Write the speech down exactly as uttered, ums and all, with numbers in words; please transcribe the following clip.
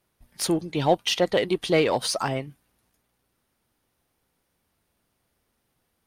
zogen die Hauptstädte in die Play-offs ein.